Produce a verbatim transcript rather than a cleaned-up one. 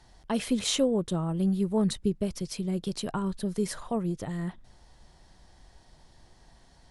I feel sure, darling, you won't be better till I get you out of this horrid air.